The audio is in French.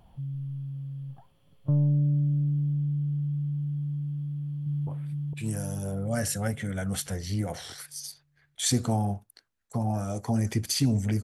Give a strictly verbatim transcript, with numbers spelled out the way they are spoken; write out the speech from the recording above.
Puis euh, ouais, c'est vrai que la nostalgie, oh, pff, tu sais, quand, quand, euh, quand on était petit, on voulait